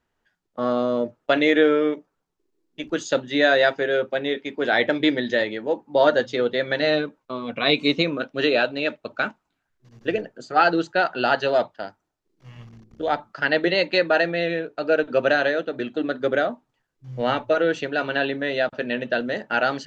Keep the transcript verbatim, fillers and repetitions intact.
अ, पनीर की कुछ सब्जियां या फिर पनीर की कुछ आइटम भी मिल जाएगी, वो बहुत अच्छी होती है। मैंने ट्राई की थी, म- मुझे याद नहीं है पक्का, लेकिन स्वाद उसका लाजवाब था। तो आप खाने पीने के बारे में अगर घबरा रहे हो तो बिल्कुल मत घबराओ। वहां पर शिमला मनाली में या फिर नैनीताल में आराम